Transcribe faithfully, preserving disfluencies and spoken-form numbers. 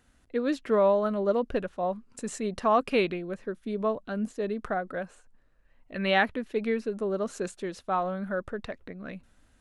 It was droll and a little pitiful to see tall Katy with her feeble, unsteady progress, and the active figures of the little sisters following her protectingly.